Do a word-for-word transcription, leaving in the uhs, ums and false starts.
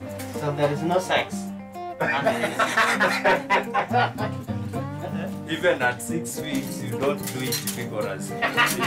So there is no sex. Even at six weeks, you don't do it vigorously.